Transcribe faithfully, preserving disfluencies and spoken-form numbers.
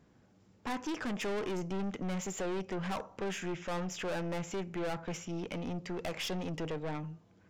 Party control is deemed necessary to help push reforms through a massive bureaucracy and into action into the ground.